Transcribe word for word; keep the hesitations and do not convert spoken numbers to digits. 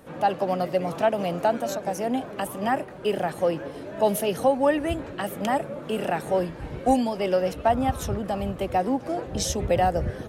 tal como nos demostraron en tantas ocasiones Aznar y Rajoy. Con Feijóo vuelven Aznar y Rajoy. Un modelo de España absolutamente caduco y superado.